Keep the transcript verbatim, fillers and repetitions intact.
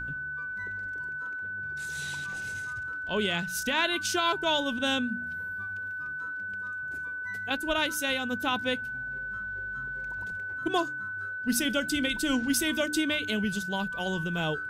Oh yeah, static shock all of them. That's what I say on the topic. Come on. We saved our teammate too. We saved our teammate and we just locked all of them out.